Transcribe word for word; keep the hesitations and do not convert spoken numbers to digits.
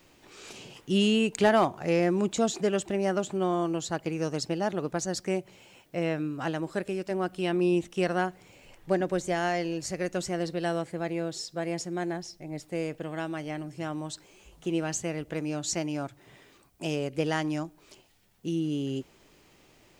Y claro, eh, muchos de los premiados no nos ha querido desvelar. Lo que pasa es que eh, a la mujer que yo tengo aquí a mi izquierda, bueno, pues ya el secreto se ha desvelado hace varios, varias semanas. En este programa ya anunciábamos quién iba a ser el premio senior eh, del año. Y